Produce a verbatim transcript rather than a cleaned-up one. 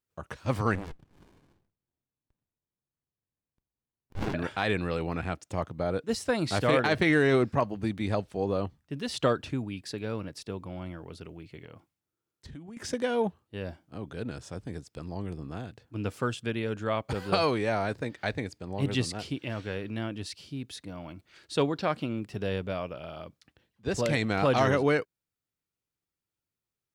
are covering. I didn't really want to have to talk about it. This thing started. I, fi- I figure it would probably be helpful, though. Did this start two weeks ago and it's still going, or was it a week ago? Two weeks ago? Yeah. Oh goodness, I think it's been longer than that. When the first video dropped of the. Oh yeah, I think I think it's been longer it just than that. Keep, okay, now it just keeps going. So we're talking today about uh. This ple- came out. All right, wait.